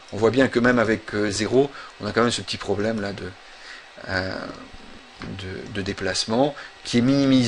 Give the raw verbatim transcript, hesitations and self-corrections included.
On voit bien que même avec euh, zéro, on a quand même ce petit problème là de, euh, de, de déplacement qui est minimisé.